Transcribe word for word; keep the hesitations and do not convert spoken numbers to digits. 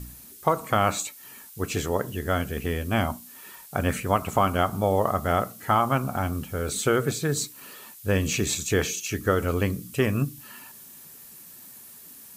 podcast, which is what you're going to hear now. And if you want to find out more about Carmen and her services, then she suggests you go to LinkedIn